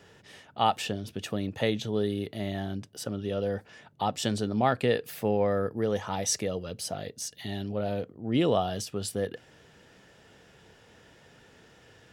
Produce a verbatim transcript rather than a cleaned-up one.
options between Pagely and some of the other options in the market for really high-scale websites. And what I realized was that